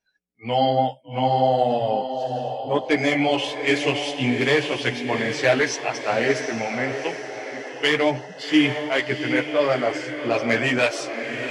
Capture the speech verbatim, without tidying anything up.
no, no, no tenemos esos ingresos exponenciales hasta este momento, pero sí hay que tener todas las, las medidas